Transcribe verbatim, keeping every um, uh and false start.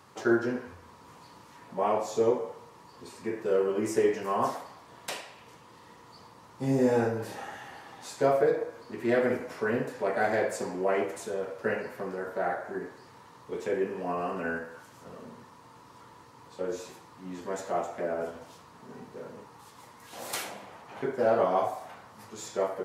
detergent, mild soap, just to get the release agent off. And scuff it. If you have any print, like I had some white uh, print from their factory, which I didn't want on there, um, so I just used my Scotch pad and uh, took that off, just scuffed it.